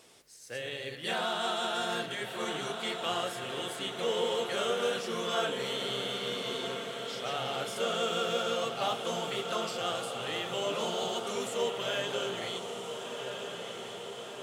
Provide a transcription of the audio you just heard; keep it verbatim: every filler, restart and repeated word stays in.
C'est bien du fouillou qui passe aussitôt que le jour à lui. Chasseur, partons vite en chasse, et volons tous auprès de lui.